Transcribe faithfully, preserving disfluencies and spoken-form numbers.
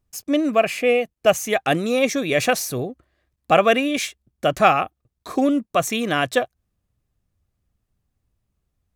अस्मिन् वर्षे तस्य अन्येषु यशस्सु परवरिश् तथा खून् पसीना च।